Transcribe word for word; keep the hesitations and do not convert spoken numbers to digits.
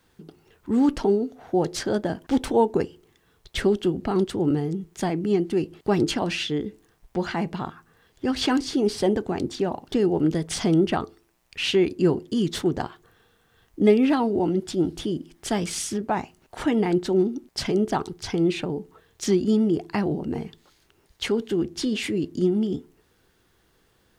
如同火车的不脱轨。求主帮助我们在面对管教时不害怕，要相信神的管教对我们的成长是有益处的，能让我们警惕在失败困难中成长成熟，只因你爱我们。求主继续引领